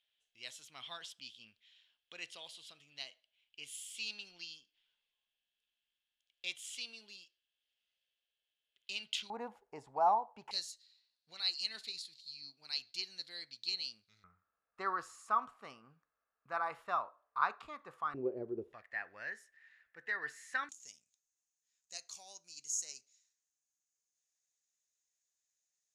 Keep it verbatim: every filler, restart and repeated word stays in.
Yes, it's my heart speaking, but it's also something that is seemingly, it's seemingly intuitive as well, because when I interfaced with you, when I did in the very beginning, mm-hmm. there was something that I felt. I can't define whatever the fuck that was, but there was something that called me to say,